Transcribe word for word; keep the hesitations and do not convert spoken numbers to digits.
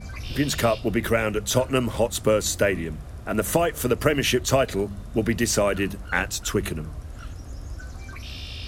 Champions Cup will be crowned at Tottenham Hotspur Stadium, and the fight for the Premiership title will be decided at Twickenham.